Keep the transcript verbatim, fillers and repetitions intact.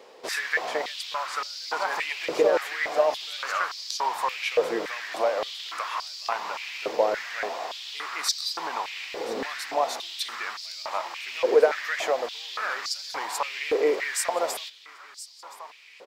Two victory against Barcelona. Doesn't it? You're thinking out a week off. For a shot later, the high line that the Bayern play. It's criminal. My school team didn't play like that. Without pressure on the ball. Yeah, exactly. So it, it, it's some of the stuff.